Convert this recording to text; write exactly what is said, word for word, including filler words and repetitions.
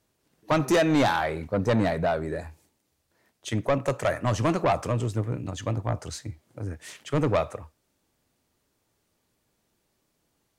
Quanti anni hai? Quanti anni hai, Davide? cinquantatré, no, cinquantaquattro, no, giusto? No, cinquantaquattro, sì. cinquantaquattro.